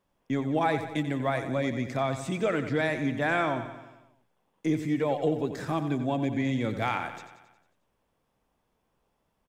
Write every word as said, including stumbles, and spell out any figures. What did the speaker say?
your wife in the right way, because she's going to drag you down if you don't overcome the woman being your God.